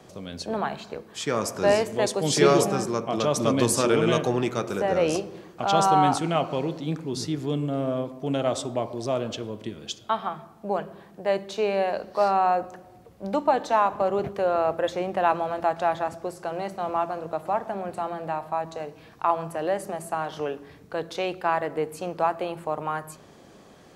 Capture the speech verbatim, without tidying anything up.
Nu mai știu. Și astăzi, și astăzi la, la, la dosarele, la comunicatele de azi. Această mențiune a apărut inclusiv în uh, punerea sub acuzare în ce vă privește. Aha, bun. Deci, uh, după ce a apărut uh, președintele la momentul acela și a spus că nu este normal pentru că foarte mulți oameni de afaceri au înțeles mesajul că cei care dețin toate informații